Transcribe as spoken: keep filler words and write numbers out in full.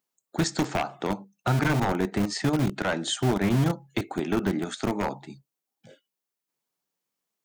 Questo fatto aggravò le tensioni tra il suo regno e quello degli Ostrogoti.